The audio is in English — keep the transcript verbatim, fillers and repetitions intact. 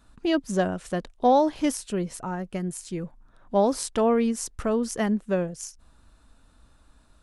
me observe that all histories are against you, all stories, prose and verse.